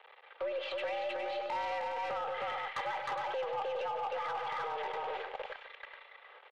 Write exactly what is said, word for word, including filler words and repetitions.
really strange, um, but I'd like to ask you what your, your house